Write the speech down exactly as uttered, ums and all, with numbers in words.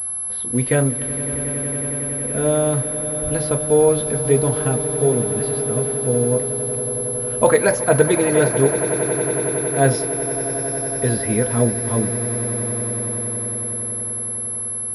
We can, uh, let's suppose if they don't have all of this stuff, or okay, let's at the beginning let's do as is here. How how